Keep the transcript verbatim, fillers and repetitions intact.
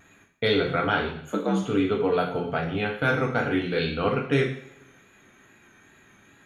El ramal fue construido por la Compañía Ferrocarril del Norte.